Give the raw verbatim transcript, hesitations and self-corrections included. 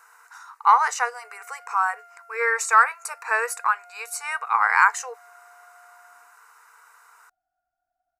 All at Struggling Beautifully Pod. We're starting to post on YouTube our actual